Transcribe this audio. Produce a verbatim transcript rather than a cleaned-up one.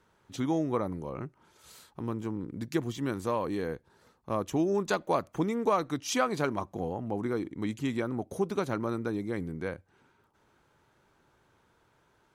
즐거운 거라는 걸 한번 좀 느껴보시면서, 예, 아, 좋은 짝과 본인과 그 취향이 잘 맞고, 뭐 우리가 뭐 이렇게 얘기하는 뭐 코드가 잘 맞는다는 얘기가 있는데,